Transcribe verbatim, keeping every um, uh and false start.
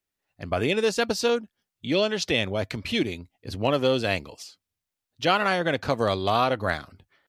And by the end of this episode, you'll understand why computing is one of those angles. John and I are going to cover a lot of ground,